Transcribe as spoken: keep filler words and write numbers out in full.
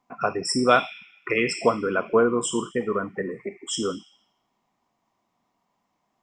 adhesiva, que es cuando el acuerdo surge durante la ejecución.